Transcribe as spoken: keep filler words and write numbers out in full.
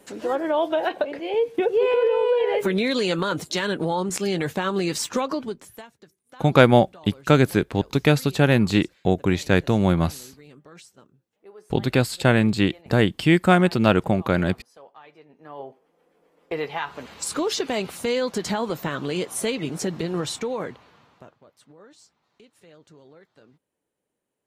We got it all back. We did? Yay! For nearly a month, Janet Walmsley and her family have struggled with theft of 今回もいっかげつポッドキャストチャレンジお送りしたいと思います。ポッドキャストチャレンジだいきゅうかいめとなる今回のエピソード。Scotiabank failed to tell the family its savings had been restored, but what's worse, it failed to alert them.